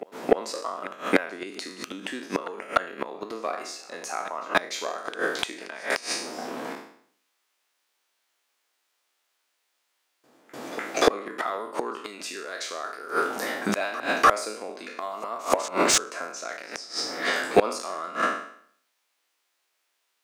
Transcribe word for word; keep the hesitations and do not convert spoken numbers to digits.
Once on, navigate to Bluetooth mode on your mobile device and tap on X Rocker to connect. Plug your power cord into your X Rocker, then press and hold the on-off button for ten seconds. Once on,